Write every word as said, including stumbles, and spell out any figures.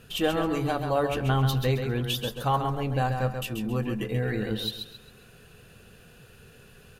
generally have large amounts of acreage that commonly back up to wooded areas.